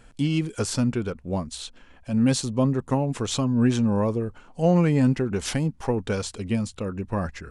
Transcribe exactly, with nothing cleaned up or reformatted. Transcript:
Eve assented at once, and Missus Bundercombe, for some reason or other, only entered a faint protest against our departure.